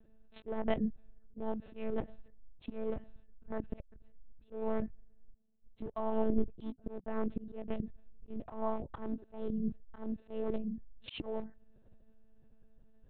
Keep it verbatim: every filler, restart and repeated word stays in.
lemon, love fearless, cheerless, perfect, pure. To all with equal bounty given, in all unfeigned, unfailing, sure.